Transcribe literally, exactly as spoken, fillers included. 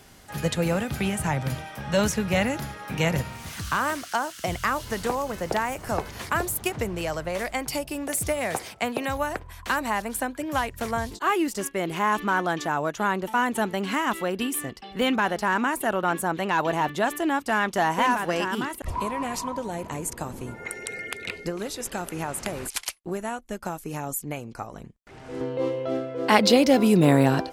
The Toyota Prius Hybrid. Those who get it, get it. I'm up and out the door with a Diet Coke. I'm skipping the elevator and taking the stairs. And you know what? I'm having something light for lunch. I used to spend half my lunch hour trying to find something halfway decent. Then by the time I settled on something, I would have just enough time to halfway eat. International Delight Iced Coffee. Delicious coffee house taste without the coffee house name calling. At J W Marriott,